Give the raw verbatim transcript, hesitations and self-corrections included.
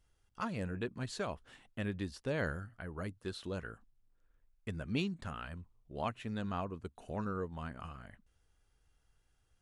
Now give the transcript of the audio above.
I entered it myself, and it is there I write this letter. In the meantime, watching them out of the corner of my eye.